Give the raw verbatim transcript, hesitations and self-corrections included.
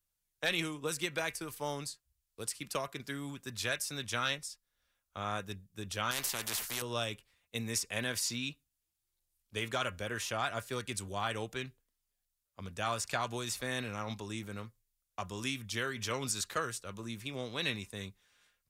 Anywho, let's get back to the phones. Let's keep talking through the Jets and the Giants. Uh, the, the Giants, I just feel like in this N F C, they've got a better shot. I feel like it's wide open. I'm a Dallas Cowboys fan, and I don't believe in them. I believe Jerry Jones is cursed. I believe he won't win anything.